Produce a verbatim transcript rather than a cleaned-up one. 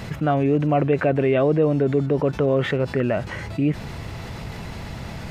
ನಾವು ಯೂಸ್ ಮಾಡಬೇಕಾದ್ರೆ ಯಾವುದೇ ಒಂದು ದುಡ್ಡು ಕೊಟ್ಟು ಅವಶ್ಯಕತೆ ಇಲ್ಲ. ಈ